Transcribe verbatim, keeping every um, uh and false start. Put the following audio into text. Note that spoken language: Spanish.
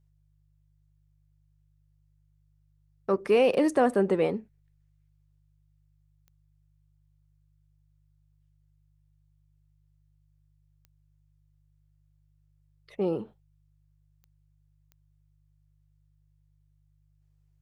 Ok, eso está bastante bien. Sí.